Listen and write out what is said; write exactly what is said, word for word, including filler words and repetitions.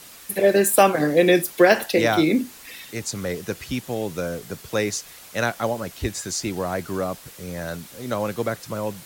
there this summer, and it's breathtaking. Yeah, it's amazing. The people, the the place, and I, I want my kids to see where I grew up, and you know, I want to go back to my old